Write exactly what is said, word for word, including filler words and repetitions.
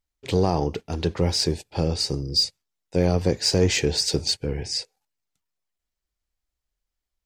Loud and aggressive persons, they are vexatious to the spirit.